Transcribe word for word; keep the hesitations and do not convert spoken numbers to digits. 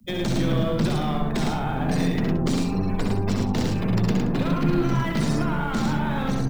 It's your dark night. Your night smile.